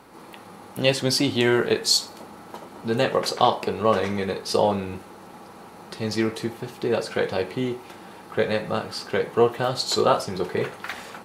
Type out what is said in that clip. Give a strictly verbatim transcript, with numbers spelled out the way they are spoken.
And yes, we can see here it's the network's up and running and it's on ten dot zero dot two dot fifty, that's correct I P, correct netmask, correct broadcast, so that seems okay.